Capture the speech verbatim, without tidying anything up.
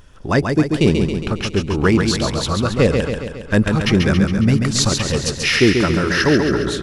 Like the king, touch the grape stalks on the head, and touching them make such heads shake on their shoulders.